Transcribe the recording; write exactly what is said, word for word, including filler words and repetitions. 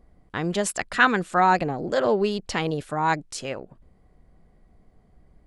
I'm just a common frog and a little wee tiny frog, too.